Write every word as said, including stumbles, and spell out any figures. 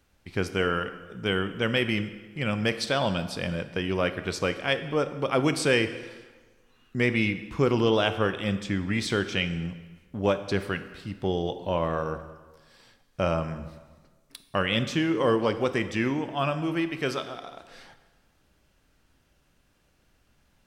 because there there there may be, you know, mixed elements in it that you like or dislike. I but, but I would say maybe put a little effort into researching what different people are um, are into, or like what they do on a movie, because uh,